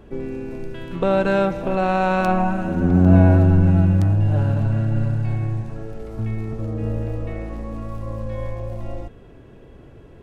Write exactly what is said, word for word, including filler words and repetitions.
Butterfly,